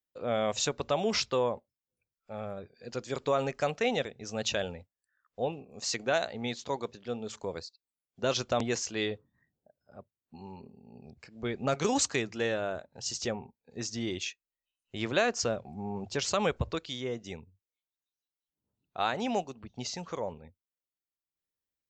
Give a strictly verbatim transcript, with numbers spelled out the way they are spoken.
э, все потому, что э, этот виртуальный контейнер изначальный, он всегда имеет строго определенную скорость. Даже там, если э, как бы нагрузкой для систем эс ди эйч являются э, те же самые потоки и один. А они могут быть несинхронны.